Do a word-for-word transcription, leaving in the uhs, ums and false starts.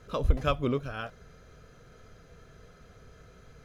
ขอบคุณครับคุณลูกค้า